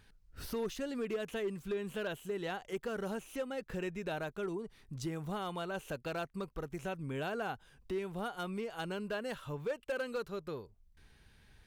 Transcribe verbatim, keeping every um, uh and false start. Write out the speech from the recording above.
Social मीडियाचा influencer असलेल्या एका रहस्यमय खरेदीदाराकडून जेव्हा आम्हाला सकारात्मक प्रतिसाद मिळाला तेव्हा आम्ही आनंदाने हवेत तरंगत होतो.